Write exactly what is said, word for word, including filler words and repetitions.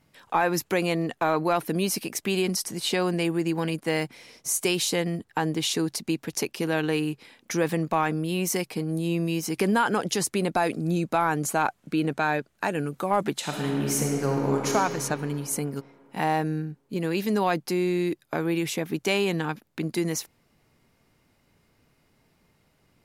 I was bringing a wealth of music experience to the show, and they really wanted the station and the show to be particularly driven by music and new music, and that not just being about new bands, that being about, I don't know, Garbage having a new single or Travis having a new single. Um, you know, even though I do a radio show every day and I've been doing this